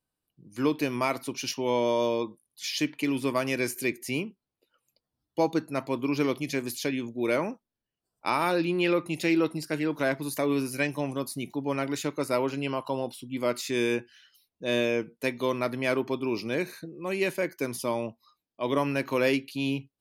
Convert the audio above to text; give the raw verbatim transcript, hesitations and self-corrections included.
w lutym, marcu przyszło szybkie luzowanie restrykcji, popyt na podróże lotnicze wystrzelił w górę, a linie lotnicze i lotniska w wielu krajach pozostały z ręką w nocniku, bo nagle się okazało, że nie ma komu obsługiwać tego nadmiaru podróżnych. No i efektem są ogromne kolejki,